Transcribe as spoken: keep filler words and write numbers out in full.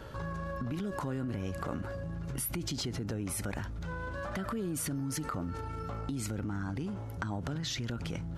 Bilo kojom rekom stići ćete do izvora. Tako je i sa muzikom. Izvor mali, a obale široke.